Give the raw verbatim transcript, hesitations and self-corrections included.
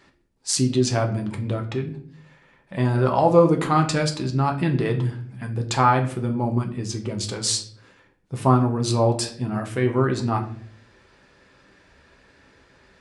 Sieges have been conducted, and although the contest is not ended, and the tide for the moment is against us, the final result in our favor is not